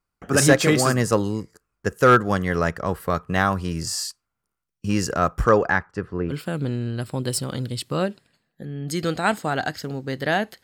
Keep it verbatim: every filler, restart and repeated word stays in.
But the second chases... one is a. The third one, you're like, oh fuck! Now he's he's uh, proactively. الفا من لا فونداسيون انريش بول نزيدو نتعرفوا على اكثر مبادرات